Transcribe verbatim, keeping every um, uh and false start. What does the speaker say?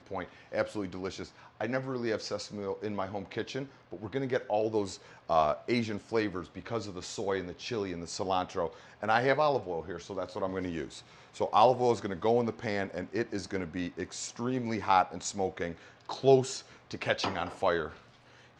point. Absolutely delicious. I never really have sesame oil in my home kitchen, but we're going to get all those uh, Asian flavors because of the soy and the chili and the cilantro. And I have olive oil here, so that's what I'm going to use. So olive oil is going to go in the pan, and it is going to be extremely hot and smoking, close to catching on fire.